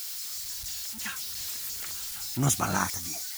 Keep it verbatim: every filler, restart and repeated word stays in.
Ciao. Non sballatevi.